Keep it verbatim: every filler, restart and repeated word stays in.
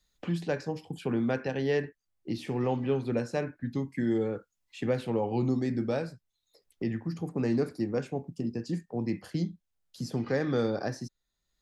plus l'accent, je trouve, sur le matériel et sur l'ambiance de la salle plutôt que, euh, je sais pas, sur leur renommée de base. Et du coup, je trouve qu'on a une offre qui est vachement plus qualitative pour des prix qui sont quand même euh, assez